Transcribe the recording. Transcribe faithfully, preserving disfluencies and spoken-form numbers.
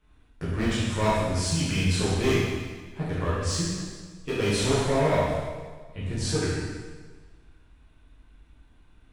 The breach had drawn from the sea being so big, I could hardly see it. It lay so far off, and considered